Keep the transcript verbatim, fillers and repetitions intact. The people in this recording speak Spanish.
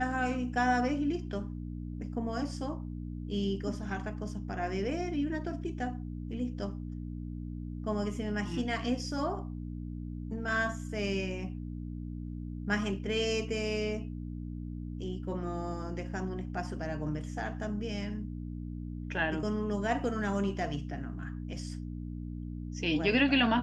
hay cada vez y listo. Es como eso, y cosas, hartas cosas para beber y una tortita y listo. Como que se me imagina eso más eh, más entrete y como dejando un espacio para conversar también. Claro. Y con un lugar con una bonita vista nomás, eso. Sí, bueno, yo creo que lo más